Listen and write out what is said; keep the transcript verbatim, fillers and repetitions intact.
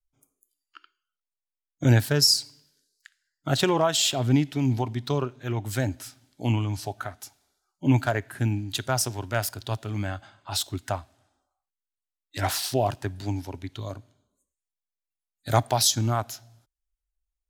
În Efes, în acel oraș a venit un vorbitor elocvent, unul înfocat, unul care când începea să vorbească, toată lumea asculta. Era foarte bun vorbitor. Era pasionat.